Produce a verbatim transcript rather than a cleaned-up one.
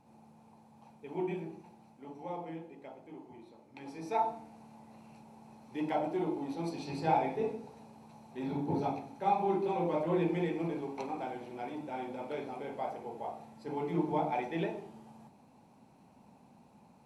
Et vous dites, le pouvoir veut décapiter l'opposition. Mais c'est ça. Décapiter l'opposition, c'est chercher à arrêter les opposants. Quand, vous, quand le patron met les noms des opposants dans les journalistes, dans les endroits, c'est pourquoi. C'est pour dire le pouvoir arrêter-les.